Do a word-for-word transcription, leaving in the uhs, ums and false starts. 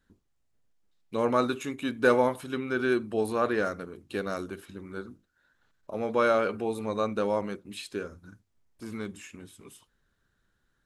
Normalde çünkü devam filmleri bozar yani genelde filmlerin. Ama bayağı bozmadan devam etmişti yani. Siz ne düşünüyorsunuz?